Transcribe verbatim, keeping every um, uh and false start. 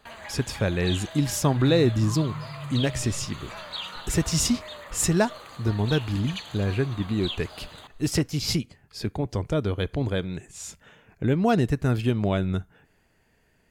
Cette falaise, il semblait, disons, inaccessible. « C'est ici ? C'est là ?» demanda Billy, la jeune bibliothèque. « C'est ici !» se contenta de répondre Emnès. Le moine était un vieux moine.